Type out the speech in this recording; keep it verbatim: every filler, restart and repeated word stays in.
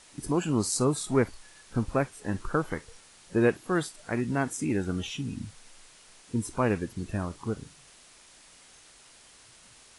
Its motion was so swift, complex, and perfect that at first I did not see it as a machine, in spite of its metallic glitter.